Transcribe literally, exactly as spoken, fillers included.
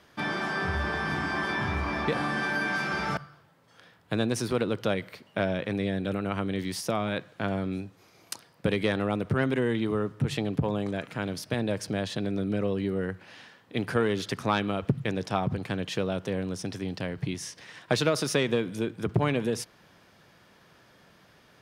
Yeah. And then this is what it looked like uh, in the end. I don't know how many of you saw it. Um, but again, around the perimeter, you were pushing and pulling that kind of spandex mesh, and in the middle, you were encouraged to climb up in the top and kind of chill out there and listen to the entire piece. I should also say the, the, the point of this